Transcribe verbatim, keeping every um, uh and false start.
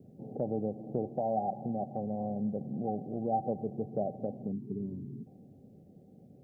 cover the sort of fallout from that point on, but we'll, we'll wrap up with just that section today.